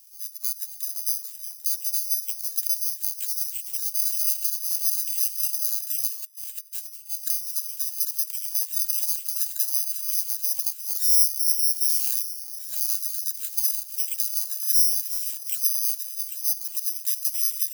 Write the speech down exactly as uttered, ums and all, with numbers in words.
コメントなんですけれども、一般社団法人グッドコモンさん、去年のしちがつなのかからこのブランチを行っています。いっかいめのイベントの時にもちょっとお邪魔したんですけれども、妹さん覚えてますか？はい、覚えてますよ。はい、そうなんですよね。すごい暑い日だったんですけれども、今日はですね、すごくちょっとイベント日和で